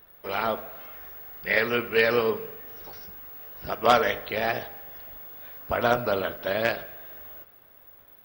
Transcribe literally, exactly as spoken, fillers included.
మేలు మేలు సభారెక్క పడందలట